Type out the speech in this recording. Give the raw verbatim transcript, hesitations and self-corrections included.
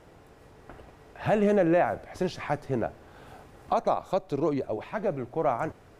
هل هنا اللاعب حسين الشحات هنا قطع خط الرؤيه او حجب الكره عن